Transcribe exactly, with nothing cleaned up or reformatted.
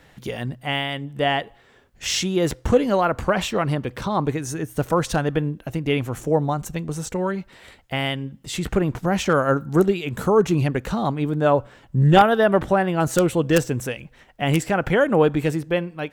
again, and that she is putting a lot of pressure on him to come because it's the first time they've been, I think, dating for four months, I think was the story. And she's putting pressure or really encouraging him to come, even though none of them are planning on social distancing. And he's kind of paranoid because he's been like